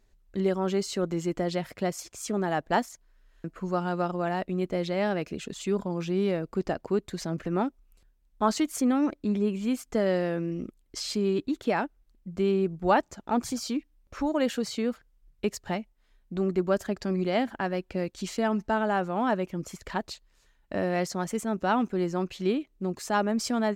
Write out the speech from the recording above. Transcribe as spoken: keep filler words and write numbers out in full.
les ranger sur des étagères classiques si on a la place. Pouvoir avoir voilà, une étagère avec les chaussures rangées euh, côte à côte tout simplement. Ensuite, sinon, il existe euh, chez Ikea des boîtes en tissu pour les chaussures exprès. Donc des boîtes rectangulaires avec, euh, qui ferment par l'avant avec un petit scratch. Euh, elles sont assez sympas, on peut les empiler. Donc ça, même si on a